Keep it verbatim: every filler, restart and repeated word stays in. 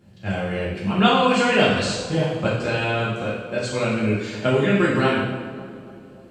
uh, reaction. I'm not always right on this, yeah. but, uh, but that's what I'm going to do. Uh, we're going to bring Brian